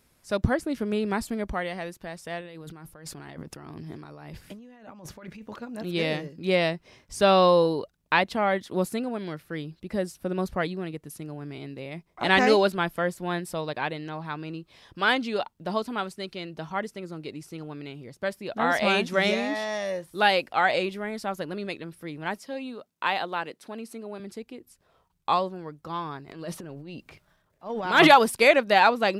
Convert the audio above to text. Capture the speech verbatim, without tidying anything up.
So personally for me, my swinger party I had this past Saturday was my first one I ever thrown in my life. And you had almost forty people come? That's yeah, good. Yeah. So I charged, well, single women were free because for the most part, you want to get the single women in there. And okay. I knew it was my first one, so like I didn't know how many. Mind you, the whole time I was thinking the hardest thing is going to get these single women in here, especially That's our fun. age range. Yes. Like our age range. So I was like, let me make them free. When I tell you I allotted twenty single women tickets, all of them were gone in less than a week. Oh, wow. Mind you, I was scared of that. I was like,